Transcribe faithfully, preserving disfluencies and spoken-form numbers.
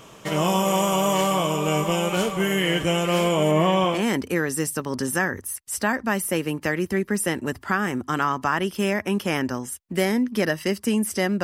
And irresistible desserts. Start by saving thirty-three percent with Prime on all body care and candles. Then get a fifteen stem